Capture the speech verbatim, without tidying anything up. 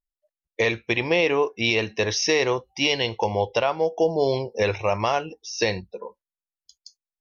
El primero y el tercero tienen como tramo común el ramal Centro.